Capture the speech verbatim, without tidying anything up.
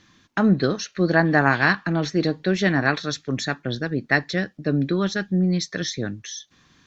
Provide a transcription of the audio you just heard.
Ambdós podran delegar en els directors generals responsables d'habitatge d'ambdues administracions.